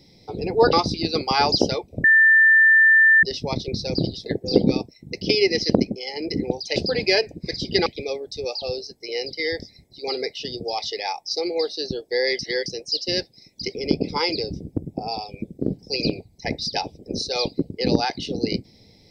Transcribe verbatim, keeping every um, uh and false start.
Um, and it works. You can also use a mild soap. Dishwashing soap, you just get really well. The key to this at the end, and will take pretty good, but you can hook him over to a hose at the end here. You want to make sure you wash it out. Some horses are very, very sensitive to any kind of um, cleaning type stuff, and so it'll actually